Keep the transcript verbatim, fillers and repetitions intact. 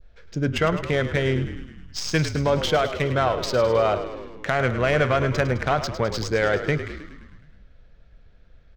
to the Trump campaign since the mugshot came out. So uh, kind of land of unintended consequences there. I think